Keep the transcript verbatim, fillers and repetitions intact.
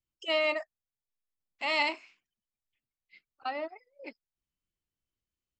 Quero. É. Aí,